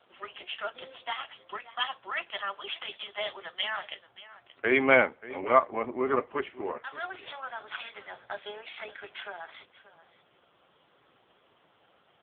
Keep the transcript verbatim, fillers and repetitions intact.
reconstructed stacks brick by brick, and I wish they'd do that with America. Amen. Amen. Well, we're going to push for it. I really feel that I was handed a, a very sacred trust.